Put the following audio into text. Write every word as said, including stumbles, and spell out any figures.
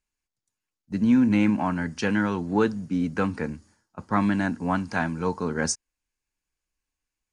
The new name honored General Wood B. Duncan, a prominent one-time local resident.